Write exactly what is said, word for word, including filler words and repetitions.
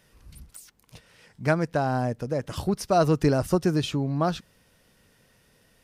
גם את ה, אתה יודע, את החוצפה הזאת לעשות איזשהו משהו,